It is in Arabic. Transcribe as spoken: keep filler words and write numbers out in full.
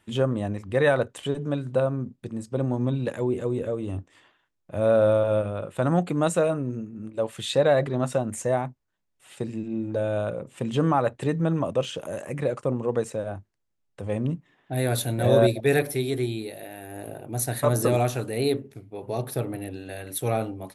جيم يعني الجري على التريدميل ده بالنسبة لي ممل أوي أوي أوي يعني. آه فأنا ممكن مثلا لو في الشارع أجري مثلا ساعة، في ال- في الجيم على التريدميل ما أقدرش أجري أكتر من ربع ساعة. أنت فاهمني؟ ايوه، عشان هو آه بيجبرك تجري آه، مثلا خمس دقايق ولا عشر دقايق ب- ب- باكتر من ال- السرعه المطلوبه.